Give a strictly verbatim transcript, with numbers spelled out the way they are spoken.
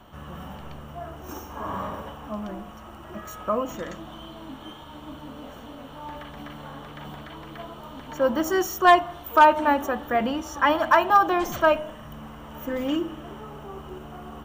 Alright, exposure. So this is like Five Nights at Freddy's. I I know there's like three.